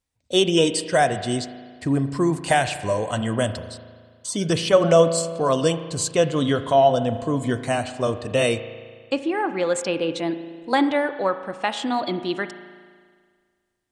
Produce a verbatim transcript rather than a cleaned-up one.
eighty-eight strategies to improve cash flow on your rentals. See the show notes for a link to schedule your call and improve your cash flow today. If you're a real estate agent, lender, or professional in Beaverton,